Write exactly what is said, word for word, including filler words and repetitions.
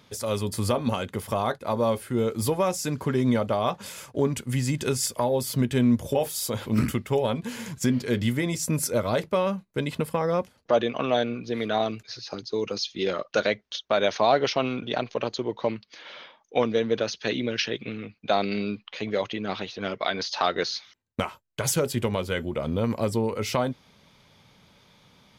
Ist also Zusammenhalt gefragt, aber für sowas sind Kollegen ja da. Und wie sieht es aus mit den Profs und Tutoren? Sind die wenigstens erreichbar, wenn ich eine Frage habe? Bei den Online-Seminaren ist es halt so, dass wir direkt bei der Frage schon die Antwort dazu bekommen. Und wenn wir das per E-Mail schicken, dann kriegen wir auch die Nachricht innerhalb eines Tages. Na, das hört sich doch mal sehr gut an, ne? Also es scheint